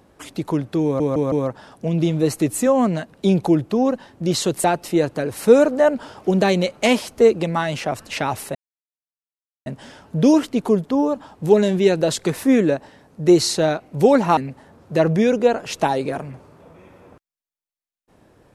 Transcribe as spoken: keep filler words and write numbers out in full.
die Kultur und die Investition in Kultur die Sozialviertel fördern und eine echte Gemeinschaft schaffen. Durch die Kultur wollen wir das Gefühl des Wohlhabens der Bürger steigern.